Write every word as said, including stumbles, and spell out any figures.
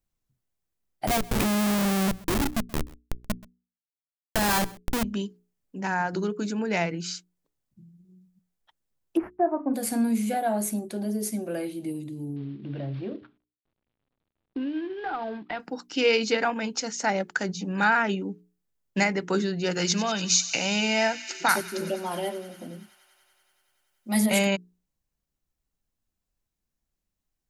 P I B, da, do grupo de mulheres. Isso estava acontecendo no geral, assim, em todas as Assembleias de Deus do, do Brasil? Não, é porque geralmente essa época de maio, né, depois do Dia das Mães, é fato. Setembro amarelo, né, também. Mas acho É,